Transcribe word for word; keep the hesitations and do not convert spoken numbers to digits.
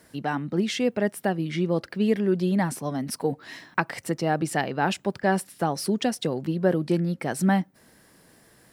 vám bližšie predstaví život queer ľudí na Slovensku. Ak chcete, aby sa aj váš podcast stal súčasťou výberu denníka es em e,